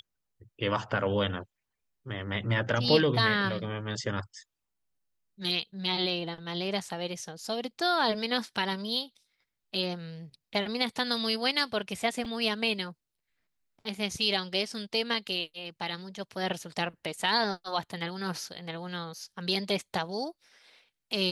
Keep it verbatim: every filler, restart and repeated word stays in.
que va a estar buena. Me, me, me atrapó Sí, lo que me, lo está. que me mencionaste. Me, me alegra, me alegra saber eso. Sobre todo, al menos para mí, em, termina estando muy buena porque se hace muy ameno. Es decir, aunque es un tema que eh, para muchos puede resultar pesado o hasta en algunos, en algunos ambientes tabú,